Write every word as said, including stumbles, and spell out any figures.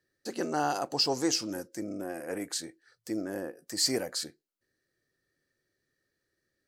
και να αποσοβήσουν την ρήξη, την, τη σύραξη.